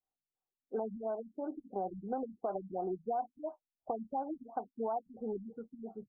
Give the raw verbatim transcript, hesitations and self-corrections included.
Les generacions aprenent només poden realitzar-se quan s'hagin efectuat els ingressos significatius.